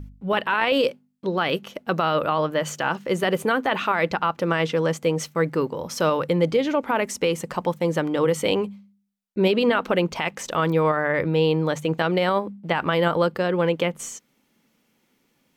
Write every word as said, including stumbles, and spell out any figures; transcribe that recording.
What I like about all of this stuff is that it's not that hard to optimize your listings for Google. So in the digital product space, a couple things I'm noticing, maybe not putting text on your main listing thumbnail. That might not look good when it gets